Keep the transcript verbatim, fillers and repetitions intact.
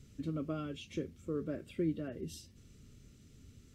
on a barge trip for about three days.